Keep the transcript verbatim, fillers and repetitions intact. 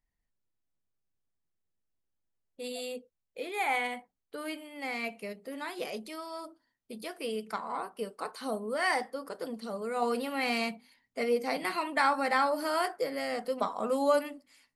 Thì ý là tôi là kiểu tôi nói vậy chứ thì trước thì có kiểu có thử á, tôi có từng thử rồi nhưng mà tại vì thấy nó không đâu vào đâu hết cho nên là tôi bỏ luôn.